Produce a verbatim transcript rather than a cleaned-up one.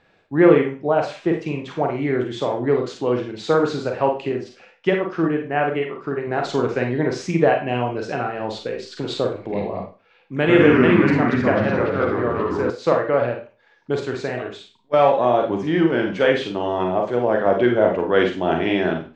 really last fifteen, twenty years, we saw a real explosion in services that help kids get recruited, navigate recruiting, that sort of thing. You're going to see that now in this N I L space. It's going to start to blow up. Many of, it, many of these companies got ahead of the curve already exist. Sorry, go ahead, Mister Sanders. Well, uh, with you and Jason on, I feel like I do have to raise my hand